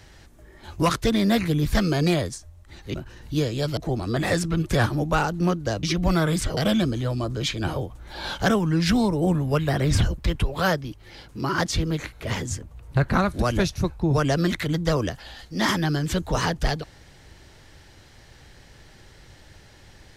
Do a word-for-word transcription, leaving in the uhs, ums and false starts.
وقت اللي نلقى اللي ثم ناس يذكوما من الحزب نتاعهم وبعد مده بيجيبونا رئيس حكومه اليوم باش ينهوا راهو الجور ولا رئيس حكومته غادي ما عادش ملك كحزب هكا عرفت كيفاش تفكوه ولا ملك للدوله. نحن ما نفكوا حتى